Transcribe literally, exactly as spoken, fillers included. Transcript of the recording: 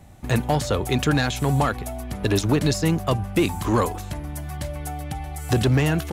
and also international market that is witnessing a big growth. The demand for